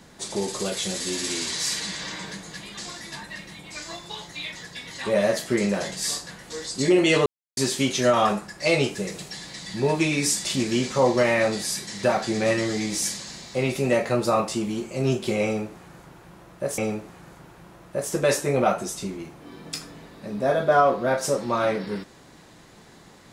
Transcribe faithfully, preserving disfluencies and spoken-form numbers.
Cool collection of D V Ds. Yeah, that's pretty nice. You're going to be able to use this feature on anything. Movies, T V programs, documentaries, anything that comes on T V, any game. That's game. That's the best thing about this T V. And that about wraps up my review.